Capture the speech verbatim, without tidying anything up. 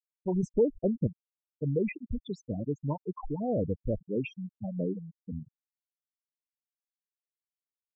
For his first entrance, the motion picture star does not require the preparations are made in film.